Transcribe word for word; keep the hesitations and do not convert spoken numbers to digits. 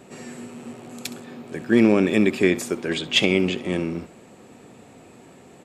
The green one indicates that there's a change in